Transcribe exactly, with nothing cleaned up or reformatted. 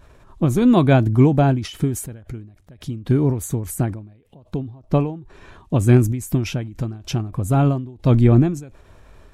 Az önmagát globális főszereplőnek tekintő Oroszország, amely atomhatalom, az ENSZ Biztonsági Tanácsának az állandó tagja, a nemzet